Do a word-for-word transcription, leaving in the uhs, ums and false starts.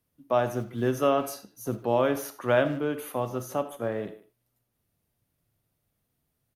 By the blizzard, the boy scrambled for the subway.